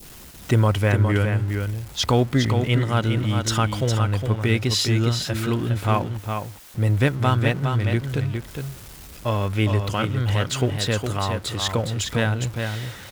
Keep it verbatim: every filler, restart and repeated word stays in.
Det måtte være myrne. Skovbyen indrettet i trækronerne på begge sider af floden Pau. Men hvem var manden med lygten? Og ville drømmen have tro til at drage til skovens perle?